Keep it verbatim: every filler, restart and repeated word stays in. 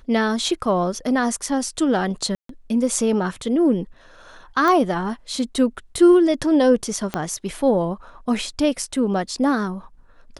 Now she calls and asks us to lunch in the same afternoon. Either she took too little notice of us before, or she takes too much now.